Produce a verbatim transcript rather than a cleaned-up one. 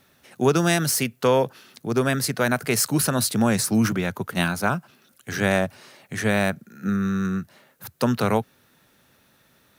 Uvedomujem si to, uvedomujem si to aj na takej skúsenosti mojej služby ako kňaza, že, že mm, v tomto roku